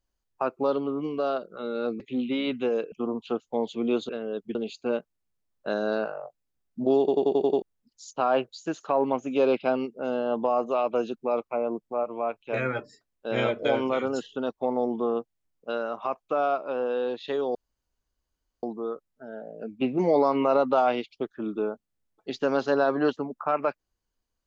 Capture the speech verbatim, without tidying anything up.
haklarımızın da e, bildiği de durum söz konusu biliyorsun. E, bir işte e, bu sahipsiz kalması gereken e, bazı adacıklar, kayalıklar varken Evet. e, Evet, evet, onların evet. üstüne konuldu. E, hatta e, şey oldu, e, bizim olanlara dahi çöküldü. İşte mesela biliyorsun bu Kardak